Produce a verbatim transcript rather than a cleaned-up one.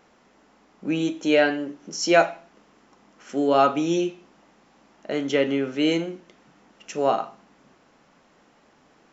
Wee Tian Siak Foo Ah Bee and Genevieve Chua